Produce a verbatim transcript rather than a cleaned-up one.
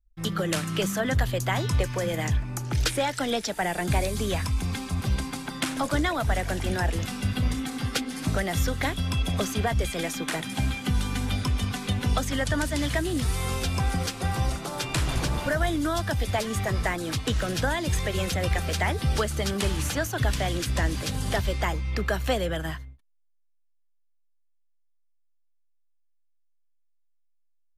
y color que solo Cafetal te puede dar. Sea con leche para arrancar el día o con agua para continuarlo. Con azúcar o si bates el azúcar. O si lo tomas en el camino. Prueba el nuevo Cafetal instantáneo y con toda la experiencia de Cafetal puesta en un delicioso café al instante. Cafetal, tu café de verdad.